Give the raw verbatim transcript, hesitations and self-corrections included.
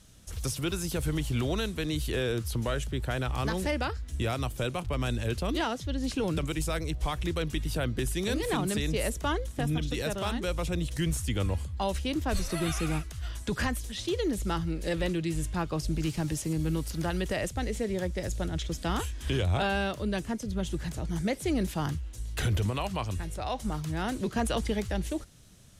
Das würde sich ja für mich lohnen, wenn ich äh, zum Beispiel, keine Ahnung... Nach Fellbach? Ja, nach Fellbach bei meinen Eltern. Ja, es würde sich lohnen. Dann würde ich sagen, ich parke lieber in Bietigheim-Bissingen. Genau, nimmst die S-Bahn, fährst nach Stuttgart rein. Nimm die S-Bahn, wäre wahrscheinlich günstiger noch. Auf jeden Fall bist du günstiger. Du kannst Verschiedenes machen, wenn du dieses Parkhaus in Bietigheim-Bissingen benutzt. Und dann mit der S-Bahn ist ja direkt der S-Bahn-Anschluss da. Ja. Äh, und dann kannst du zum Beispiel, du kannst auch nach Metzingen fahren. Könnte man auch machen. Kannst du auch machen, ja. Du kannst auch direkt an Flug.